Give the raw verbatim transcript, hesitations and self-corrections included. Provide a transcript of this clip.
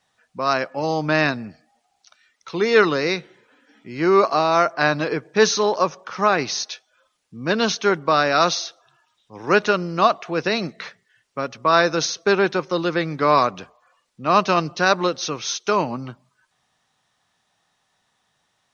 by all men. Clearly, you are an epistle of Christ, ministered by us, written not with ink, but by the Spirit of the living God, not on tablets of stone,